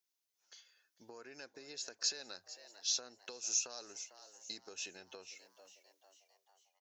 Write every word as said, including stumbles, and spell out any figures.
«Μπορεί να πήγε στα ξένα, σαν τόσους άλλους», είπε ο συνετός.